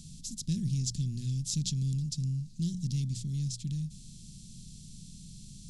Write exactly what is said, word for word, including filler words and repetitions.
It's better he has come now at such a moment, and not the day before yesterday.